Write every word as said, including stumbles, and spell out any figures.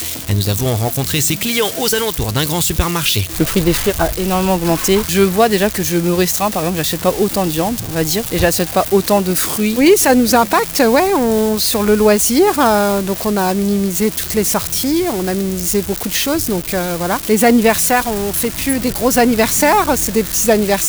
Et nous avons rencontré ses clients aux alentours d'un grand supermarché. Le prix des fruits a énormément augmenté. Je vois déjà que je me restreins, par exemple, j'achète pas autant de viande, on va dire, et j'achète pas autant de fruits. Oui, ça nous impacte, ouais, on, sur le loisir, euh, donc on a minimisé toutes les sorties, on a minimisé beaucoup de choses, donc euh, voilà. Les anniversaires, on fait plus des gros anniversaires, c'est des petits anniversaires